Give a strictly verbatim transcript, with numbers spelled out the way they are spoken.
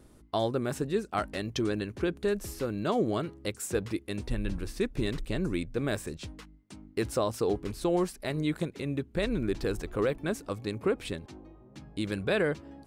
All the messages are end-to-end encrypted, so no one except the intended recipient can read the message. It's also open source and you can independently test the correctness of the encryption. Even better,